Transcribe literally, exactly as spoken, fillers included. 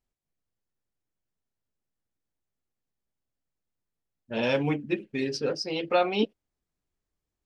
É muito difícil. Assim, para mim,